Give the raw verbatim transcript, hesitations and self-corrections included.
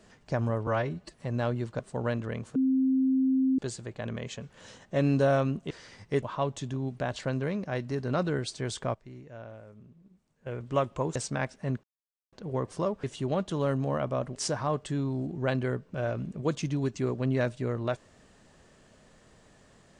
camera right, and now you've got for rendering for specific animation. And um, it, it, how to do batch rendering. I did another stereoscopy uh, uh, blog post, S Max and workflow. If you want to learn more about how to render, um, what you do with your when you have your left